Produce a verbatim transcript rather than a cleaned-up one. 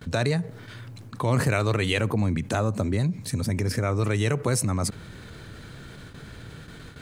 secretaria, con Gerardo Reyero como invitado también. Si no saben quién es Gerardo Reyero, pues nada más